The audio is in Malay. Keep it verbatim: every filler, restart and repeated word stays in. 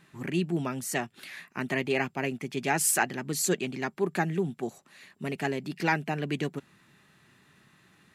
ribu mangsa. Antara daerah paling terjejas adalah Besut yang dilaporkan lumpuh, manakala di Kelantan lebih dua puluh